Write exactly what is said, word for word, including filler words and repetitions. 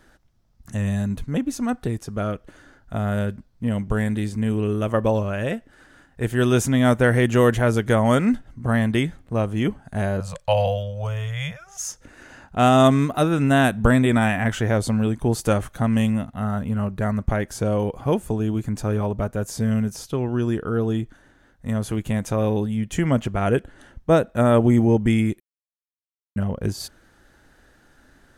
and maybe some updates about, uh, you know, Brandy's new lover boy. If you're listening out there, hey, George, how's it going? Brandy, love you, as always. Um, other than that, Brandy and I actually have some really cool stuff coming, uh, you know, down the pike. So hopefully we can tell you all about that soon. It's still really early, you know, so we can't tell you too much about it. But uh, we will be, you know, as